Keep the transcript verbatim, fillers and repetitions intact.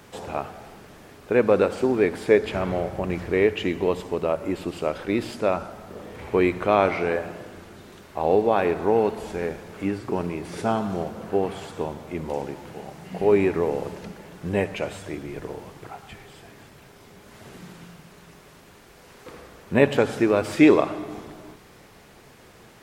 Treba da se uvijek sećamo onih riječi Gospoda Isusa Hrista koji kaže: a ovaj rod se izgoni samo postom i molitvom. Koji rod? Nečastivi rod, braćo i sestre. Nečastiva sila